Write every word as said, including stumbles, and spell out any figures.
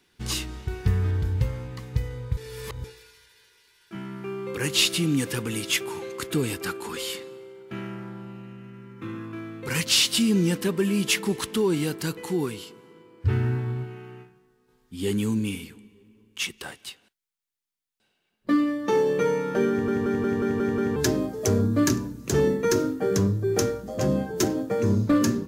Прочти мне табличку, кто я такой. Прочти мне табличку, кто я такой. Я не умею читать.